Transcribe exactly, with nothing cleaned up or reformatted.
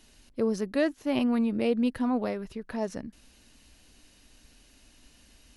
It was a good thing when you made me come away with your cousin.